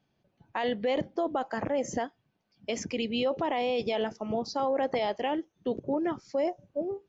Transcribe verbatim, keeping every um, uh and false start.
Alberto Vacarezza escribió para ella la famosa obra teatral "Tu cuna fue un...